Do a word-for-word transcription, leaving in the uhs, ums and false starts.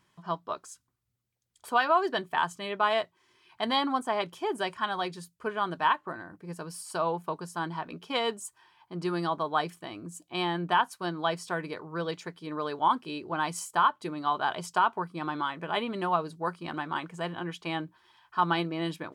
health books. So I've always been fascinated by it. And then once I had kids, I kind of like just put it on the back burner because I was so focused on having kids and doing all the life things. And that's when life started to get really tricky and really wonky. When I stopped doing all that, I stopped working on my mind, but I didn't even know I was working on my mind because I didn't understand how mind management